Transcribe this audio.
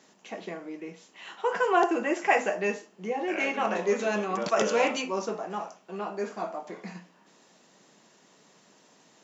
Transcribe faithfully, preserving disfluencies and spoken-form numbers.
catch and release. How come ah today's kite is like this? The other day not like this one, no. But it's very deep also, but not not this kind of topic.